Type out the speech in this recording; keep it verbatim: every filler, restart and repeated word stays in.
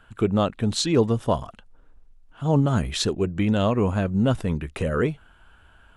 could not conceal the thought, how nice it would be now to have nothing to carry.